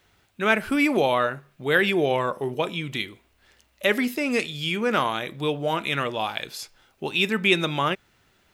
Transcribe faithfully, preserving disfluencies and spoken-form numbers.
No matter who you are, where you are, or what you do, everything that you and I will want in our lives will either be in the mind